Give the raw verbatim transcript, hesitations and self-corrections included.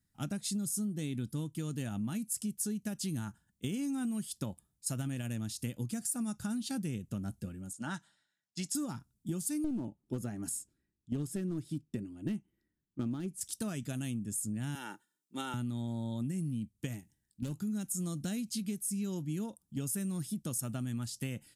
私の住んでいる東京では毎月ついたちが映画の日と定められまして、お客様感謝デーとなっておりますな。実は寄席にもございます。寄席の日ってのがね、まあ、毎月とはいかないんですが、まああの年に一遍ろくがつのだいいち月曜日を寄席の日と定めまして、